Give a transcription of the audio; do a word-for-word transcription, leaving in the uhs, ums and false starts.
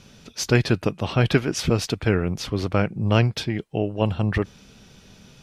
stated that the height of its first appearance was about ninety or one hundred